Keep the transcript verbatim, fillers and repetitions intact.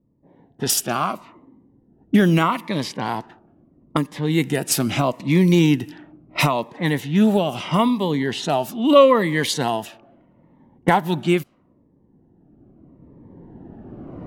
to stop. You're not going to stop until you get some help. You need help. And if you will humble yourself, lower yourself, God will give